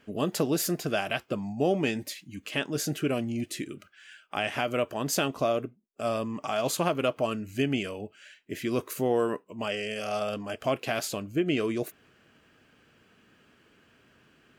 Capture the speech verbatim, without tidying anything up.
want to listen to that, at the moment, you can't listen to it on YouTube. I have it up on SoundCloud. Um, I also have it up on Vimeo. If you look for my uh, my podcast on Vimeo, you'll